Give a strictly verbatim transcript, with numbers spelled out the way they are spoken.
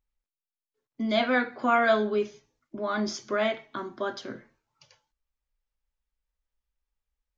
Never quarrel with one's bread and butter.